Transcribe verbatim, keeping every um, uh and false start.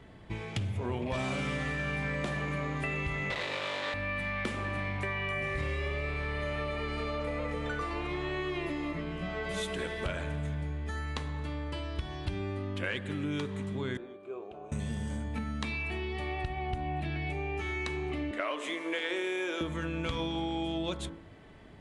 For a while. Step back. Take a look at where you're going. 'Cause you never know what's